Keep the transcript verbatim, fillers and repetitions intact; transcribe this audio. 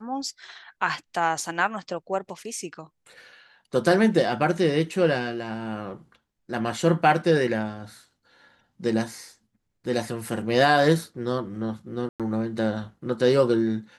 hasta sanar nuestro cuerpo físico. Totalmente, aparte de hecho la, la, la mayor parte de las de las de las enfermedades, no, no, no, un noventa, no te digo que el